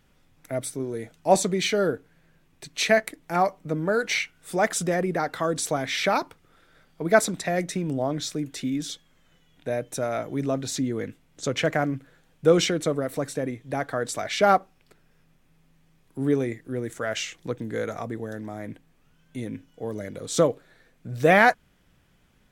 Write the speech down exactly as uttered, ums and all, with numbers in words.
Absolutely. Also be sure to check out the merch, flexdaddy.card slash shop. We got some tag team long sleeve tees that uh, we'd love to see you in. So check out those shirts over at flexdaddy.card slash shop. Really, really fresh. Looking good. I'll be wearing mine in Orlando. So that